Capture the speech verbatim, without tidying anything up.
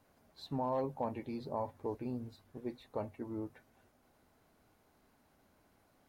Small quantities of proteins which contribute